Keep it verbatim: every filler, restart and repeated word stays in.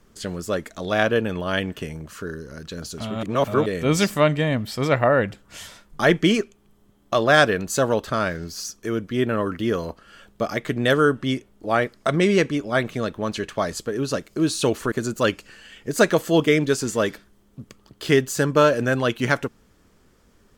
was like Aladdin and Lion King for uh, Genesis. Uh, no, uh, games. Those are fun games. Those are hard. I beat Aladdin several times. It would be an ordeal, but I could never beat Lion. Uh, maybe I beat Lion King like once or twice, but it was like it was so free because it's like it's like a full game just as like kid Simba, and then like you have to